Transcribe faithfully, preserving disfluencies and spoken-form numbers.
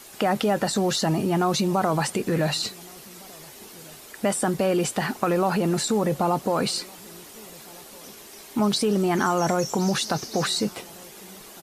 Kää kieltä suussani ja nousin varovasti ylös. Vessan peilistä oli lohjennut suuri pala pois. Mun silmien alla roikku mustat pussit.